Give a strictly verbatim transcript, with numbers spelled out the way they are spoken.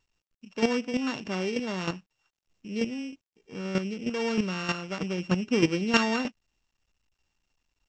Tôi cũng lại thấy là những uh, những đôi mà dọn về sống thử với nhau ấy